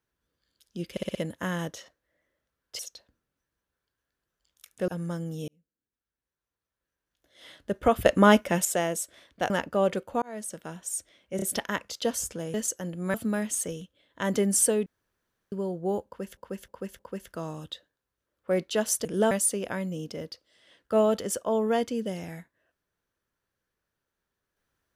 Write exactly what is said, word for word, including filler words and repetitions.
You can add text among you. The prophet Micah says that what God requires of us is to act justly and have mercy, and in so doing we will walk with, with, with, with God. Where justice and mercy are needed, God is already there.